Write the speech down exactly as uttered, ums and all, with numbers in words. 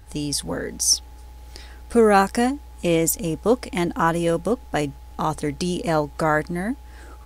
these words. Puraka is a book and audiobook by author D L Gardner,